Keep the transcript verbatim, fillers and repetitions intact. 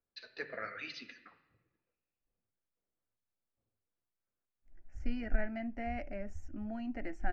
Usaste para la logística, ¿no? Sí, realmente es muy interesante.